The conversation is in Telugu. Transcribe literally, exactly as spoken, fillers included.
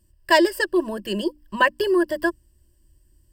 కలశపు మూతిని మట్టి మూతతో